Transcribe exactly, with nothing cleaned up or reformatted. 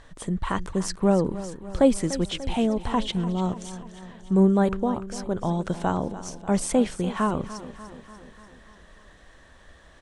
and pathless groves, places which pale passion loves, moonlight walks when all the fowls are safely housed.